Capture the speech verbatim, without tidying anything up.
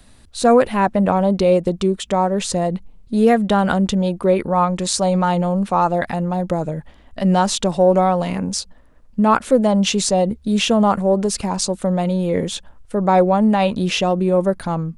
So it happened on a day the duke's daughter said, Ye have done unto me great wrong to slay mine own father and my brother, and thus to hold our lands. Not for then, she said, ye shall not hold this castle for many years, for by one night ye shall be overcome.